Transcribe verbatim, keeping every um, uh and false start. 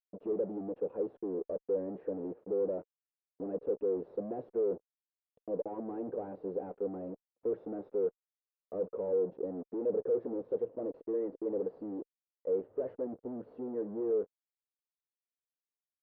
J W Mitchell High School up there in Trinity, Florida, when I took a semester of online classes after my first semester of college, and being able to coach them was such a fun experience, being able to see a freshman through senior year